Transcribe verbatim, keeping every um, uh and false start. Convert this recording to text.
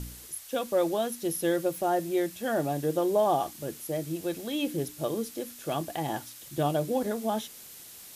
Chopra was to serve a five-year term under the law, but said he would leave his post if Trump asked. Donna Warder, Washington.